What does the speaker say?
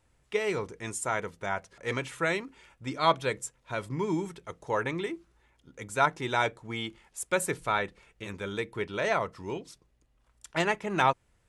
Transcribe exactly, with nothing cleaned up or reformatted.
scaled inside of that image frame. The objects have moved accordingly, exactly like we specified in the liquid layout rules. And I can now